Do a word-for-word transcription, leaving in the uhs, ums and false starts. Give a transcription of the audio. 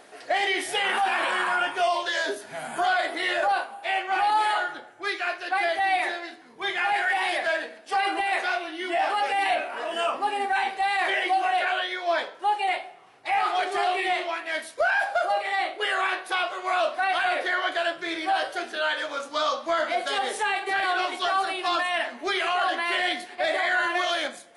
And you see right where the gold is? Right here and right here. We got the right there. We got right everything, baby. Right there. What you yeah, want? Look at it. I don't know. Look at it right there. Kenny, look what color you want? Look at it. And what color you want next? Look at it. We're on top of the world. Right I don't there. care what kind of beating I took tonight. It was well worth it. It's baby. upside down. It don't even matter. We are the Kings and Aaron Williams.